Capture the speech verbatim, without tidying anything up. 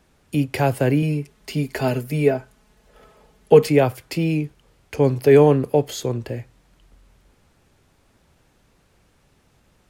I kathari ti kardia, oti afti ton theon opsonte.